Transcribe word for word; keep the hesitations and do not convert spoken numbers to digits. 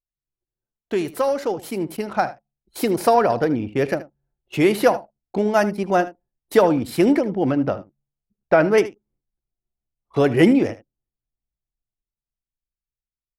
对遭受性侵害、性骚扰的女学生，学校、公安机关、教育行政部门等单位和人员